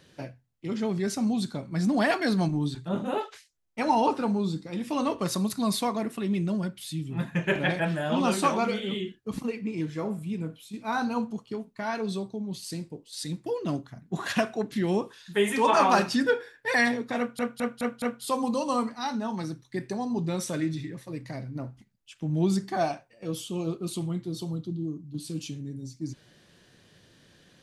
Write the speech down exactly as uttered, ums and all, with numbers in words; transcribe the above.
É, eu já ouvi essa música, mas não é a mesma música. Uhum. É uma outra música. Ele falou, não, pô, essa música lançou agora. Eu falei, não é possível. É, não, não lançou agora. Eu, eu falei, eu já ouvi, não é possível. Ah, não, porque o cara usou como sample. Sample não, cara. O cara copiou Fez toda igual. a batida. É, o cara só mudou o nome. Ah, não, mas é porque tem uma mudança ali de... Eu falei, cara, não. Tipo, música, eu sou, eu sou muito, eu sou muito do, do seu time nesse quesito.